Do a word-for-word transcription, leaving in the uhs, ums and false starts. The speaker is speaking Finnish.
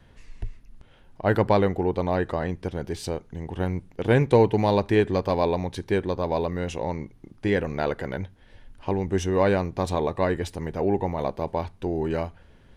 Aika paljon kulutan aikaa internetissä niin kuin rentoutumalla tietyllä tavalla, mutta sitten tietyllä tavalla myös on tiedonnälkäinen. Haluan pysyä ajan tasalla kaikesta, mitä ulkomailla tapahtuu, ja